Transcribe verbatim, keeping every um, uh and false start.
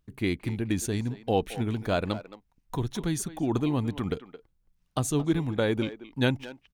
കേക്കിന്റെ ഡിസൈനും ഓപ്ഷനുകളും കാരണം കുറച്ച് പൈസ കൂടുതൽ വന്നിട്ടുണ്ട്. അസൗകര്യമുണ്ടായതിൽ ഞാൻ